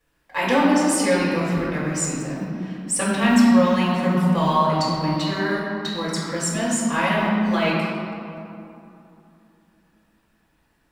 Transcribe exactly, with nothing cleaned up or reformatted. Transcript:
I don't necessarily go through it every season. Sometimes rolling from fall into winter towards Christmas, I am like